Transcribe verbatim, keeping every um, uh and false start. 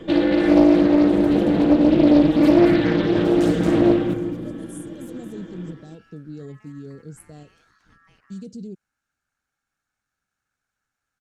That's one of the lovely things about the Wheel of the Year is that you get to do